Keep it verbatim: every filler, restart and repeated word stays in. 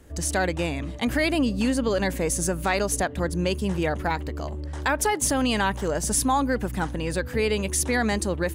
to start a game, and creating a usable interface is a vital step towards making V R practical. Outside Sony and Oculus, a small group of companies are creating experimental Rift